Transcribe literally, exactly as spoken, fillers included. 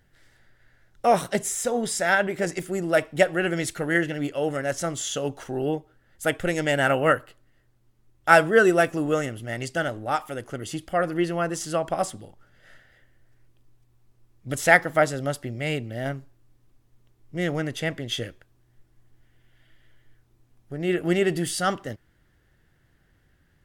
Oh, it's so sad because if we like get rid of him, his career is going to be over, and that sounds so cruel. It's like putting a man out of work. I really like Lou Williams, man. He's done a lot for the Clippers. He's part of the reason why this is all possible. But sacrifices must be made, man. We need to win the championship. We need we need to do something.